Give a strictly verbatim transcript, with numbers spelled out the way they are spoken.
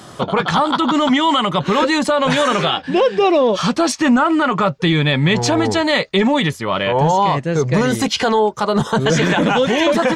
これ監督の妙なのか、プロデューサーの妙なのか。なんだろう。果たして何なのかっていうね、めちゃめちゃね、エモいですよ、あれ。確かに確かに。分析家の方の話だ。